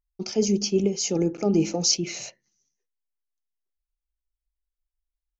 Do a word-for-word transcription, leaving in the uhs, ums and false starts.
Très utile sur le plan défensif.